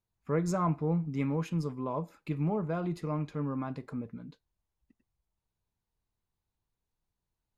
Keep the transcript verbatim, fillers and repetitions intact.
For example, the emotions of love give more value to long-term romantic commitment.